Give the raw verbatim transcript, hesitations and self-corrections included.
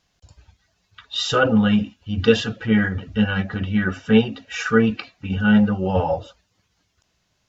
Suddenly he disappeared, and I could hear faint shriek behind the walls.